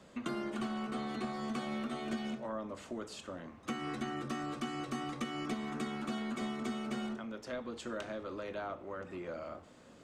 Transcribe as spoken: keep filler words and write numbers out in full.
or on the fourth string. On the tablature I have it laid out where the uh,